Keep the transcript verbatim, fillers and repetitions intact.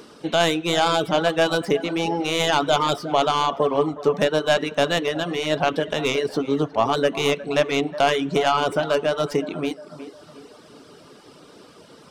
ටයිගයා සලකන සිටිමින් ඒ අදහස් බලාපොරොන්තු පෙරදරි කරගෙන මේ රටට ගේ සුදුසු පාලකයෙක් ලැබෙන්නයි කියා සලකන සිටිමින්